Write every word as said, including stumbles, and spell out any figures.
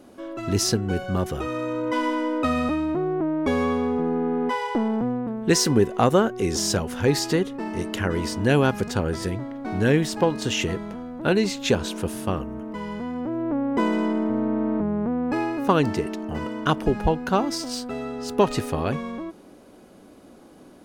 Listen with Mother. Listen with Other is self-hosted, it carries no advertising, no sponsorship, and is just for fun. Find it on Apple Podcasts, Spotify,